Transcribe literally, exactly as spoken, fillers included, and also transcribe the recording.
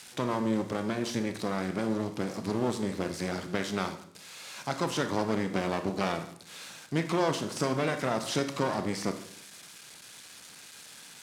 autonómiu pre menšiny, ktorá je v Európe v rôznych verziách bežná. Ako však hovorí Béla Bugár. Mikloš chcel veľakrát všetko a výsledky